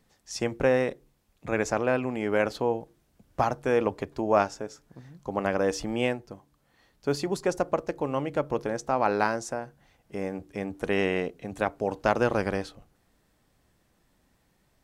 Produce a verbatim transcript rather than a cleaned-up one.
siempre regresarle al universo parte de lo que tú haces, uh-huh. como en agradecimiento. Entonces sí busqué esta parte económica, pero tener esta balanza en, entre, entre aportar de regreso.